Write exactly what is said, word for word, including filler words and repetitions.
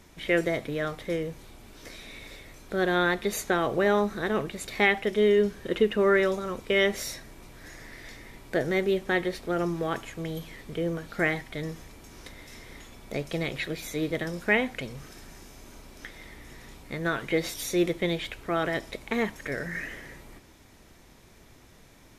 Showed that to y'all too. But uh, I just thought, well, I don't just have to do a tutorial, I don't guess. But maybe if I just let them watch me do my crafting, they can actually see that I'm crafting. And not just see the finished product after.